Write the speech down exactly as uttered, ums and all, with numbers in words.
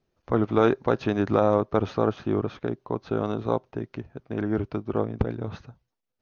Paljud patsiendid lähevad pärast arsti juures käiku otsejoones apteeki, et neile kirjutatud ravimid välja osta.